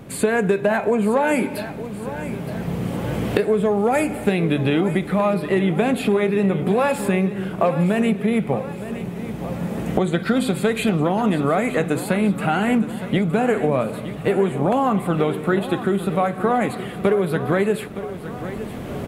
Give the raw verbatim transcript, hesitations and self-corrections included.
said that that was right. It was a right thing to do because it eventuated in the blessing of many people. Was the crucifixion wrong and right at the same time? You bet it was. It was wrong for those priests to crucify Christ, but it was the greatest